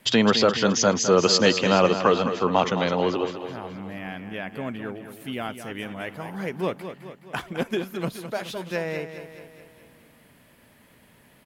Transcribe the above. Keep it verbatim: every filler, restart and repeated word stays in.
Interesting reception since uh, the snake came out of the present for Macho Man Elizabeth. Oh, man. Yeah, going to your fiancé being like, all right, look, this is the most special day.